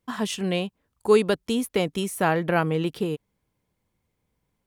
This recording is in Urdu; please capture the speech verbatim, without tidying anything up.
حشر نے کوئی بتیس تینتیس سال ڈرامے لکھے ۔